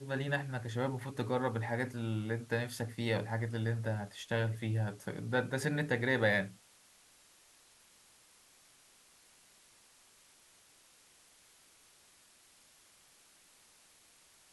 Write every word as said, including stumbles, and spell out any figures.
بالنسبة لينا احنا كشباب المفروض تجرب الحاجات اللي انت نفسك فيها والحاجات اللي انت هتشتغل فيها. ده, ده سن التجربة يعني.